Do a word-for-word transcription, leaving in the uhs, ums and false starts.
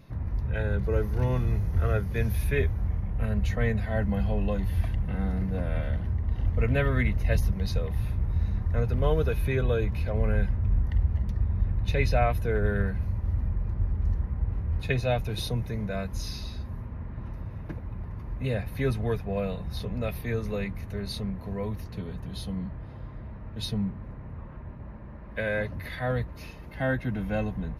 uh, but I've run and I've been fit and trained hard my whole life, and uh, but I've never really tested myself. And at the moment I feel like I want to chase after chase after something that's, yeah, feels worthwhile, something that feels like there's some growth to it, there's some there's some uh, character character development